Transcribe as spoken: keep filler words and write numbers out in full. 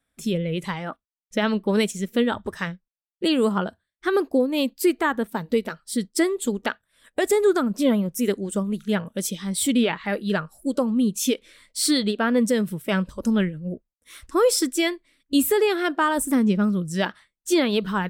铁擂台哦，所以他们国内其实纷扰不堪。例如好了，他们国内最大的反对党是真主党，而真主党竟然有自己的武装力量，而且和叙利亚还有伊朗互动密切，是黎巴嫩政府非常头痛的人物。同一时间，以色列和巴勒斯坦解放组织啊，竟然也跑来